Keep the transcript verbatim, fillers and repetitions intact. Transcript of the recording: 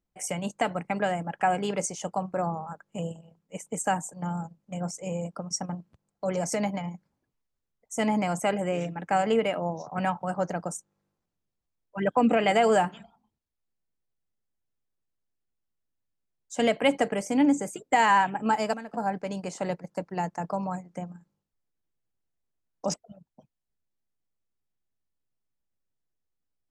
accionista, por ejemplo, de Mercado Libre, si yo compro eh, esas no, eh, ¿cómo se llaman? Obligaciones, ne acciones negociables de Mercado Libre o, o no, o es otra cosa. O lo compro la deuda. Yo le presto, pero si no necesita Marcos Galperín que yo le preste plata, ¿cómo es el tema? O sea,